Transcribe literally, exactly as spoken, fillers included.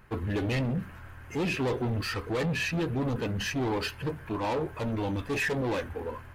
L'emmotlament és la conseqüència d'una tensió estructural en la mateixa molècula.